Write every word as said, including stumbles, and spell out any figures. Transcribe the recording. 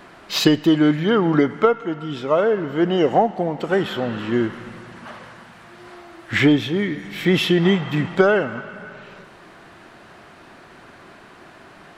C'était le lieu où le peuple d'Israël venait rencontrer son Dieu. Jésus, Fils unique du Père,